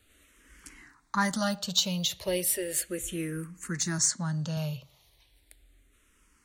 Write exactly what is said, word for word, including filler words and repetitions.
I'd like to change places with you for just one day.